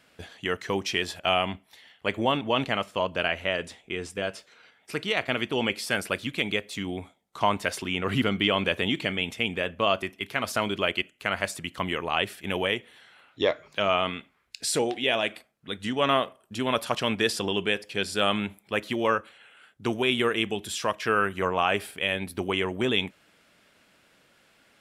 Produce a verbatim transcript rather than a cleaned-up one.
your coaches. Um, like one one kind of thought that I had is that it's like, yeah, kind of it all makes sense. Like you can get to contest lean or even beyond that and you can maintain that, but it, it kind of sounded like it kind of has to become your life in a way. Yeah. Um, so yeah, like, like, do you want to, do you want to touch on this a little bit? Cause, um, like your, the way you're able to structure your life and the way you're willing